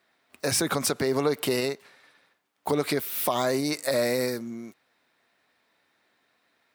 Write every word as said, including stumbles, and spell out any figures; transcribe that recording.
essere consapevole che quello che fai è